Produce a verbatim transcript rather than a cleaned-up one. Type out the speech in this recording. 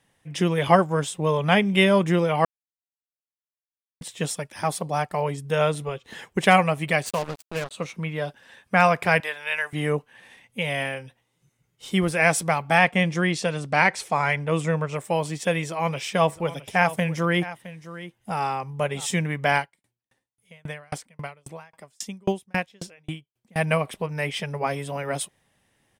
Julia Hart versus Willow Nightingale. Julia Hart, it's just like the House of Black always does, but which I don't know if you guys saw this today on social media. Malachi did an interview, and he was asked about back injury. He said his back's fine. Those rumors are false. He said he's on the shelf with a calf injury, calf injury. Um, but he's soon to be back. And they were asking about his lack of singles matches, and he had no explanation why he's only wrestled